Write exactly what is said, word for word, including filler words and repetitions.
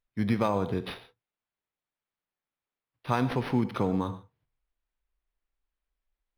You devoured it. Time for food coma.